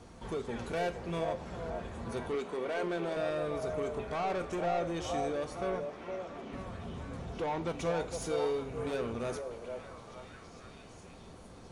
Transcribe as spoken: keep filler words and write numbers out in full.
Ko je konkretno, za koliko vremena, za koliko para ti radiš i ostalo, to onda čovjek se, jel, raspravlja.